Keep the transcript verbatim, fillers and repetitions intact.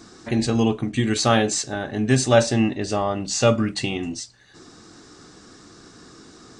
Into a little computer science, uh, and this lesson is on subroutines.